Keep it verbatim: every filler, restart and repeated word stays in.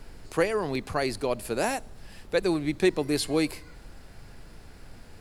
prayer, and we praise God for that. But there would be people this week